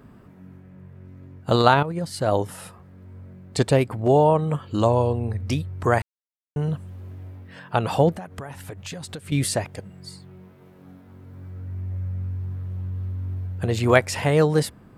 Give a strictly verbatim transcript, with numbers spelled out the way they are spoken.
Allow yourself to take one long, deep breath in and hold that breath for just a few seconds. And as you exhale this